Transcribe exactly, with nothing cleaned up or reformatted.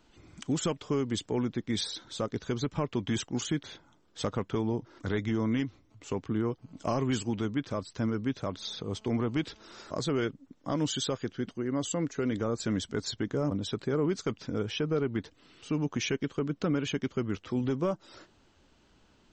უსაფრთხოების პოლიტიკის საკითხებზე ფართო დისკურსით საქართველოს რეგიონი სოფლიო არ ვიზღუდებით, არც თემებით, არც სტუმრებით. ასევე ანონსის სახით ვიტყვი იმას, რომ ჩვენი გადაცემის სპეციფიკა ესეთია, რომ ვიწყებთ შედარებით მსუბუქი შეკითხვებით და მერე შეკითხვები რთულდება.